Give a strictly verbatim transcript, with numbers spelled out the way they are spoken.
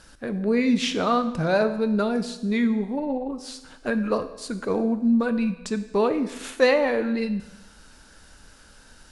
And we shan't have a nice new horse and lots of gold money to buy fairly.